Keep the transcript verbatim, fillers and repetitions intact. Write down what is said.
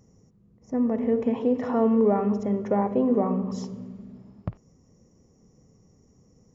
Somebody who can hit home runs and driving runs.